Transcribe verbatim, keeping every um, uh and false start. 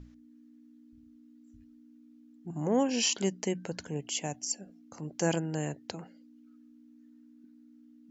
можешь ли ты подключаться к интернету